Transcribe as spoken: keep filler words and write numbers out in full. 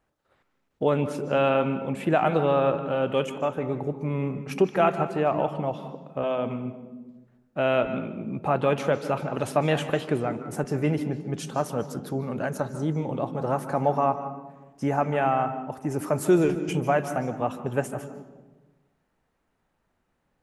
und, ähm, und viele andere äh, deutschsprachige Gruppen. Stuttgart hatte ja auch noch ähm, äh, ein paar Deutschrap-Sachen, aber das war mehr Sprechgesang. Das hatte wenig mit, mit Straßenrap zu tun. Und eins acht sieben und auch mit Raf Camorra, die haben ja auch diese französischen Vibes angebracht mit Westafrika.